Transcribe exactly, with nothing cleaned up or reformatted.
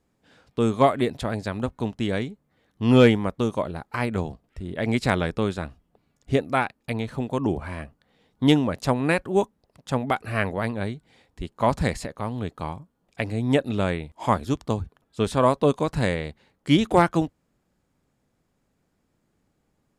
Tôi gọi điện cho anh giám đốc công ty ấy, người mà tôi gọi là idol, thì anh ấy trả lời tôi rằng hiện tại anh ấy không có đủ hàng, nhưng mà trong network, trong bạn hàng của anh ấy thì có thể sẽ có người có. Anh ấy nhận lời hỏi giúp tôi, rồi sau đó tôi có thể ký qua công